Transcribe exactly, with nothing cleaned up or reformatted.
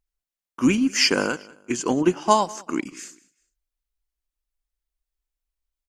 Grief shared is only half grief.